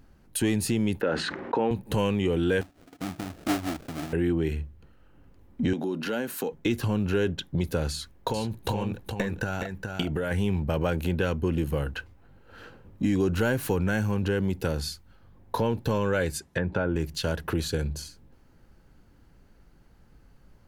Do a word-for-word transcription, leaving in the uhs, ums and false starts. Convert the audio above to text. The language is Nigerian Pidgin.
twenty meters, come turn your left way. You go drive for eight hundred meters, come turn, turn enter, enter Ibrahim Babangida Boulevard. You go drive for nine hundred meters, come turn right, enter Lake Chad Crescent.